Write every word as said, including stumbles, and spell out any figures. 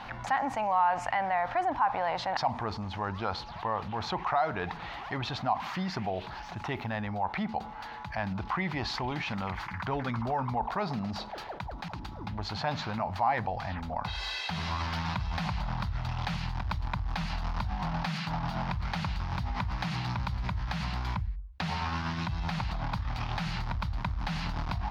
sentencing laws and their prison population. Some prisons were just were, were so crowded, it was just not feasible to take in any more people. And the previous solution of building more and more prisons was essentially not viable anymore.